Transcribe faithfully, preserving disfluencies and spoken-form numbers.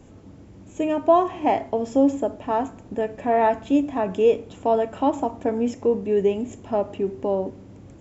Singapore had also surpassed the Karachi target for the cost of primary school buildings per pupil